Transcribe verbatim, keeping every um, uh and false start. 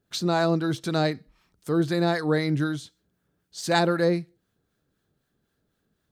Bucks and Islanders tonight. Thursday night, Rangers. Saturday,